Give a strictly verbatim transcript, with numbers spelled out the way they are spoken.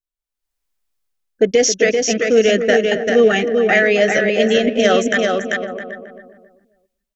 The district included the affluent areas of Indian Hills,